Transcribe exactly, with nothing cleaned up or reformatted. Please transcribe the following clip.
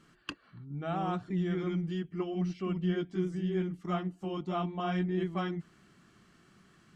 Nach ihrem Diplom studierte sie in Frankfurt am Main Evangel